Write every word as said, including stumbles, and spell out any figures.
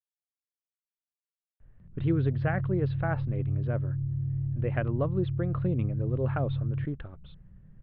But he was exactly as fascinating as ever, and they had a lovely spring cleaning in the little house on the treetops.